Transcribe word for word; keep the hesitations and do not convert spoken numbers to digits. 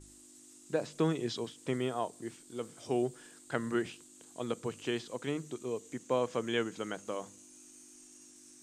That stone is also teaming up with Loughborough, Cambridge on the purchase, according to people familiar with the matter.